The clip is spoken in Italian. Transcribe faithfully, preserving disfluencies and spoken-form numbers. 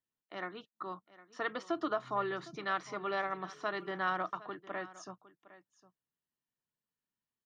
Era ricco. Sarebbe stato da folle ostinarsi a voler ammassare denaro a quel prezzo.